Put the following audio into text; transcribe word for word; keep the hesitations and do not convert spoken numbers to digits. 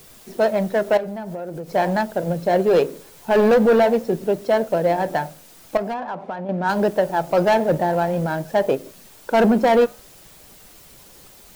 એન્ટરપ્રાઇઝના વર્ગ ચારના કર્મચારીઓએ હલ્લો બોલાવી સૂત્રોચ્ચાર કર્યા હતા. પગાર આપવાની માંગ તથા પગાર વધારવાની માંગ સાથે કર્મચારી